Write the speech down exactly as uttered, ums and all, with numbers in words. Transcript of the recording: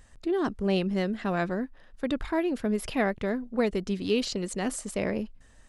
Do not blame him, however, for departing from his character where the deviation is necessary.